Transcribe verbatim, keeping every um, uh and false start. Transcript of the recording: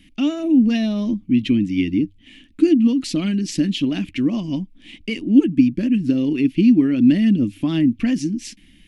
"Oh, well," rejoined the idiot, "good looks aren't essential after all. It would be better, though, if he were a man of fine presence."